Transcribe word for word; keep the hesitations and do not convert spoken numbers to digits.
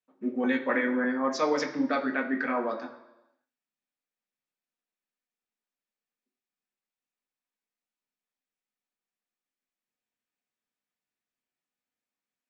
गोले पड़े हुए हैं और सब वैसे टूटा पीटा बिखरा हुआ था।